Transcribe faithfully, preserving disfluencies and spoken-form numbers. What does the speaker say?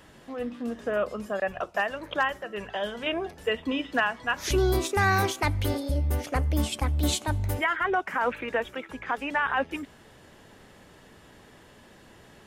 Wünschen für unseren Abteilungsleiter, den Erwin, der Schnie-Schna Schnappi. Schnie-Schna Schnappi, Schnappi, Schnappi, Schnapp. Ja, hallo Kaufi, da spricht die Karina aus dem